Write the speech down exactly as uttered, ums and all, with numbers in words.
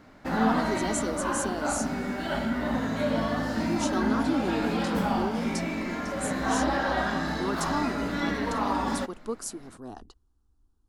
In one of his essays, he says, "You shall not eliminate your brilliant acquaintances, nor tolerate by their tolerance what books you have read.